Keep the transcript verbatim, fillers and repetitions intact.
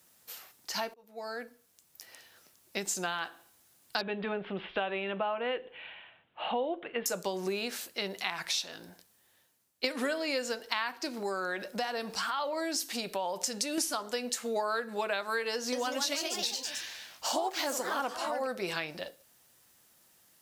type of word. It's not. I've been doing some studying about it. Hope is a belief in action. It really is an active word that empowers people to do something toward whatever it is you want to change. Hope has a lot of power behind it.